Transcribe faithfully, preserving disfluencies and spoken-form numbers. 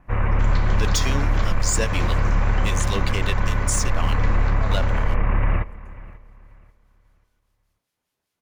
The tomb of Zebulun is located in Sidon, Lebanon.